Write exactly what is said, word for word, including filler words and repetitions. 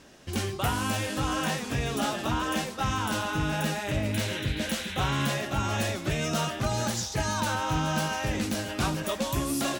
Bye-bye, мила, bye-bye. Bye-bye, мила, прощай. Автобусом